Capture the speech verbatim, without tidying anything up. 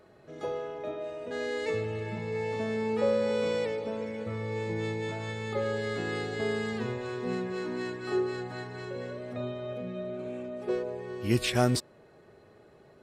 یه چند